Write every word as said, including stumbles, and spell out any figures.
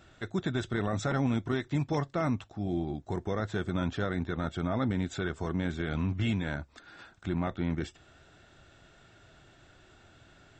Ecute despre lansarea unui proiect important cu Corporația Financiară Internațională menit să reformeze în bine climatul investiției.